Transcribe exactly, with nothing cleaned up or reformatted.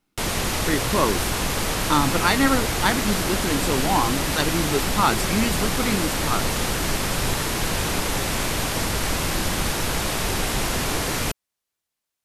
pretty close. Um, but I never, I haven't used liquid in so long because I've been using those pods. You use liquid in these pods.